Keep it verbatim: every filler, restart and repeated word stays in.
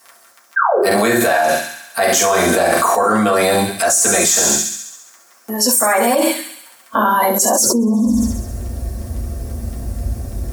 And with that, I joined that quarter million estimation. It was a Friday. I was at school.